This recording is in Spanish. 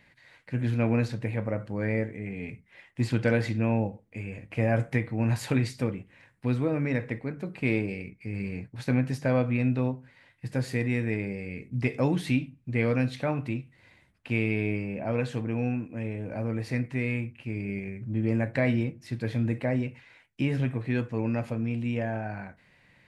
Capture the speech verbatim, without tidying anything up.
Creo que es una buena estrategia para poder eh, disfrutarla, si no eh, quedarte con una sola historia. Pues bueno, mira, te cuento que eh, justamente estaba viendo esta serie de, de O C, de Orange County, que habla sobre un eh, adolescente que vive en la calle, situación de calle, y es recogido por una familia